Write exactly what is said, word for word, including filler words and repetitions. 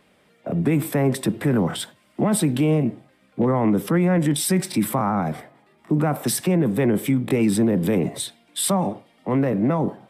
A big thanks to Pillars. Once again, we're on the three hundred sixty-five, who got the skin event a few days in advance. So, on that note,